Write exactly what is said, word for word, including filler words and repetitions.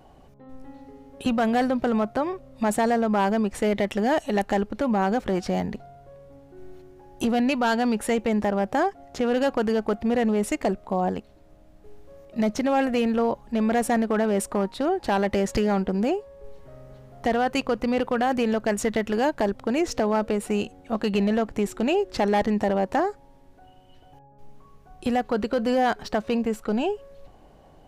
ఈ బంగాళదుంపలు మొత్తం మసాలాలో బాగా మిక్స్ అయ్యేటట్లుగా ఇలా కలుపుతూ బాగా ఫ్రై చేయండి. ఇవన్నీ బాగా మిక్స్ అయిపోయిన తర్వాత చివరిగా కొద్దిగా కొత్తిమీరని వేసి కలుపుకోవాలి. నచ్చిన వాళ్ళు దీనిలో నిమ్మరసాన్ని కూడా వేసుకోవచ్చు, చాలా టేస్టీగా ఉంటుంది. తర్వాత ఈ కొత్తిమీర కూడా దీనిలో కలిసేటట్లుగా కలుపుకొని స్టవ్ ఆపేసి ఒక గిన్నెలోకి తీసుకుని చల్లారిన తర్వాత ఇలా కొద్ది కొద్దిగా స్టఫింగ్ తీసుకుని